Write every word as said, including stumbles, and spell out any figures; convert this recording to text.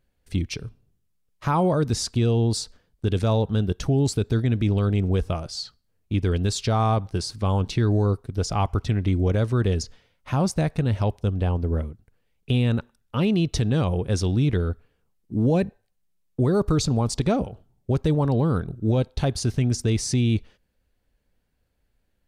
future? How are the skills, the development, the tools that they're going to be learning with us, either in this job, this volunteer work, this opportunity, whatever it is, how's that going to help them down the road? And I need to know as a leader what, where a person wants to go, what they want to learn, what types of things they see